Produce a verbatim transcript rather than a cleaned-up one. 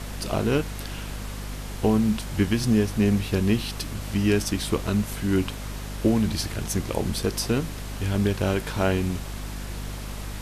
alle. Und wir wissen jetzt nämlich ja nicht, wie es sich so anfühlt ohne diese ganzen Glaubenssätze. Wir haben ja da kein